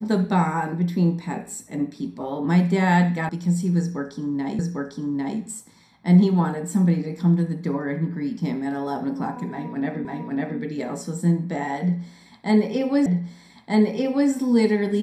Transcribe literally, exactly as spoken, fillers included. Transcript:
the bond between pets and people. My dad got, because he was working nights, was working nights, and he wanted somebody to come to the door and greet him at eleven o'clock at night when every night when everybody else was in bed. And it was, and it was literally